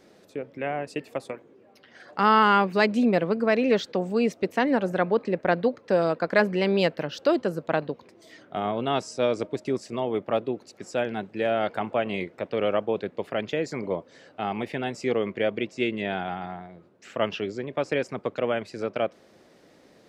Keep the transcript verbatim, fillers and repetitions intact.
Всё для сети «Фасоль». А, Владимир, вы говорили, что вы специально разработали продукт э, как раз для метро. Что это за продукт? А, У нас а, запустился новый продукт специально для компаний, которые работают по франчайзингу. А, Мы финансируем приобретение а, франшизы, непосредственно покрываем все затраты